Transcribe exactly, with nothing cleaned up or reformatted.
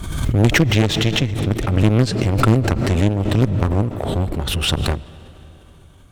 مےٚ چھُ جی S T چہِ حکمت عملی منٛز امکٲنی تبدیلی مُتعلق بڑوُن خوف محسوٗس سپدان